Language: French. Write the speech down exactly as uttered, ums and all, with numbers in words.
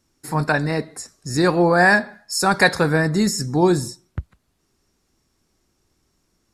Fontanettes, zéro un, cent quatre-vingt-dix Beauce